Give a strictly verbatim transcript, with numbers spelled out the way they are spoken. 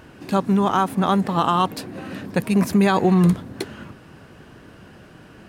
Ich glaube, nur auf eine andere Art. Da ging es mehr um